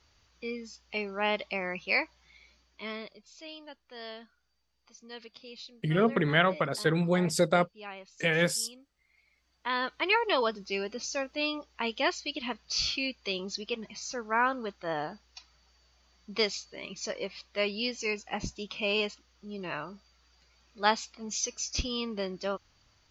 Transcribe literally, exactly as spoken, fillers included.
is a red error here, and it's saying that the this notification. Y creo primero para hacer un buen setup es. Um, I never know what to do with this sort of thing. I guess we could have two things. We can surround with the this thing. So if the user's S D K is, you know, less than sixteen, then don't